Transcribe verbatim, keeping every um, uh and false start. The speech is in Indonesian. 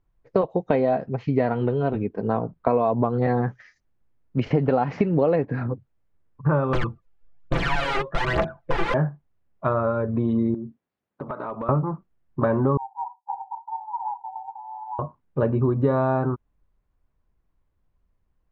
Itu aku kayak masih jarang denger gitu. Nah, kalau abangnya bisa jelasin boleh tuh. Halo. Kayak ya, eh, di tempat abang, Bandung lagi hujan.